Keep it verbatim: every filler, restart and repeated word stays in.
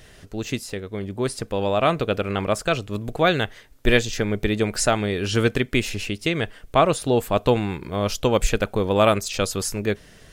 получить себе какого-нибудь гостя по Valorant, который нам расскажет. Вот буквально, прежде чем мы перейдем к самой животрепещущей теме, пару слов о том, что вообще такое Valorant сейчас в СНГ.